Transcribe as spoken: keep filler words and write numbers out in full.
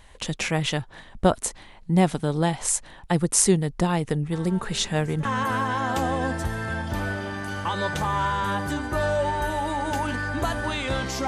to treasure, but nevertheless I would sooner die than relinquish her in out on the pot of gold, but we'll try.